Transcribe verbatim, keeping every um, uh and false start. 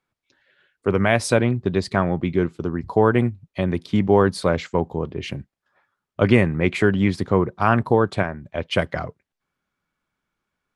For the mass setting, the discount will be good for the recording and the keyboard slash vocal edition. Again, make sure to use the code encore ten at checkout.